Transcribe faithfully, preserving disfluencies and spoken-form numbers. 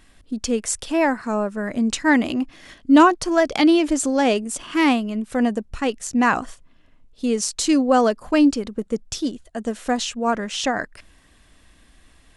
He takes care, however, in turning, not to let any of his legs hang in front of the pike's mouth. He is too well acquainted with the teeth of the freshwater shark.